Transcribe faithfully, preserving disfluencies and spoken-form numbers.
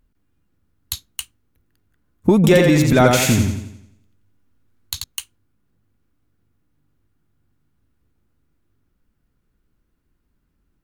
Who get dis black shoe?